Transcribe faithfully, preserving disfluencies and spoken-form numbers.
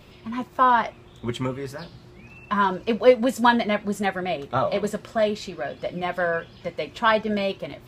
And I thought... Which movie is that? Um, it, it was one that ne was never made. Oh. It was a play she wrote that never, that they tried to make and it